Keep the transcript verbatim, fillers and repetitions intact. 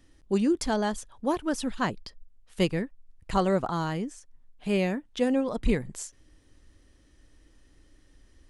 Will you tell us what was her height, figure, color of eyes, hair, general appearance?